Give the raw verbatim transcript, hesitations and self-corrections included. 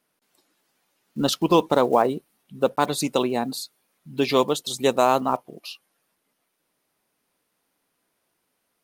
Nascuda al Paraguai, de pares italians, de jove es traslladà a Nàpols.